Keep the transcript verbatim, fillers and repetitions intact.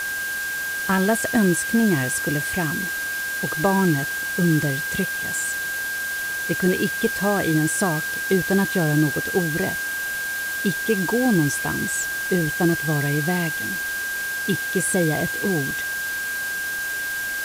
Allas önskningar skulle fram och barnet undertryckas. Det kunde icke ta i en sak utan att göra något orätt. Icke gå någonstans utan att vara i vägen. Icke säga ett ord